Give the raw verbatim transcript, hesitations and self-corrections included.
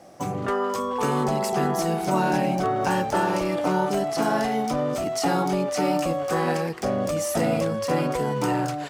Inexpensive wine, I buy it all the time. You tell me take it back, you say you'll take a nap.